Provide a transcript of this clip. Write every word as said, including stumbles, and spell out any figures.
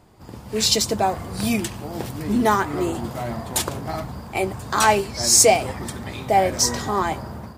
It was just about you, not me. And I say that it's time